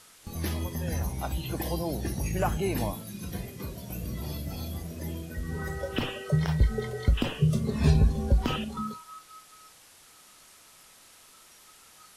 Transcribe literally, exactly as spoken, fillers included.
Affiche le chrono, je suis largué moi.